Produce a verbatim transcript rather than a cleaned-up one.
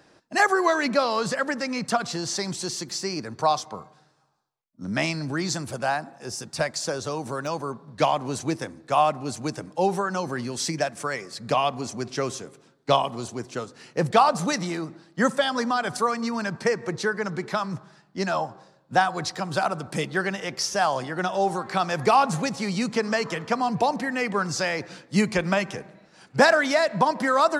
And everywhere he goes, everything he touches seems to succeed and prosper. The main reason for that is the text says over and over, God was with him. God was with him. Over and over, you'll see that phrase, God was with Joseph. God was with Joseph. If God's with you, your family might have thrown you in a pit, but you're going to become, you know, that which comes out of the pit. You're going to excel. You're going to overcome. If God's with you, you can make it. Come on, bump your neighbor and say, you can make it. Better yet, bump your other